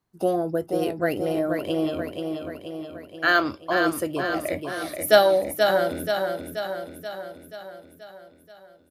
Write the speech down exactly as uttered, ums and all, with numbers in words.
going with it right now, right and, right and, right and, right and I'm only to get better. So, so, so, so, so, so, so, so, so.